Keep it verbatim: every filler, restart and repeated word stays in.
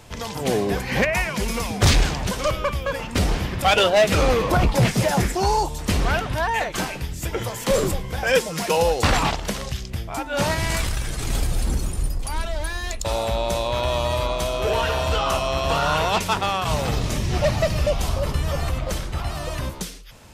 Oh, hell no! Why the heck? Break yourself, fool! Why the heck? Let's go! Why the heck? Why the heck? Oh! What the fuck?